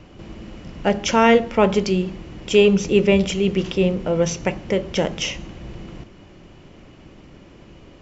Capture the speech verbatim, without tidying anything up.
A child prodigy, James eventually became a respected judge.